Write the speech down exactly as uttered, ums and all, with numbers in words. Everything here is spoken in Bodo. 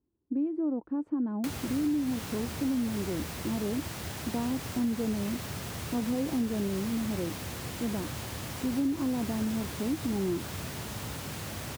बे जर'खा सानाव बे महरखौ खुलुमनांगौ आरो दास अन्जने अभय अन्जने महरै एबा गुबुन आलादा महरखौ नङा।